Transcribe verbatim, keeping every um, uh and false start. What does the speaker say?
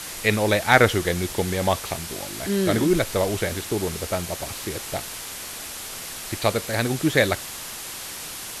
en ole ärsyke nyt, kun minä maksan tuolle. Mm. Tämä on niin yllättävän usein siis tullut niitä tämän tapaisia, että sit saatetaan ihan niin kysellä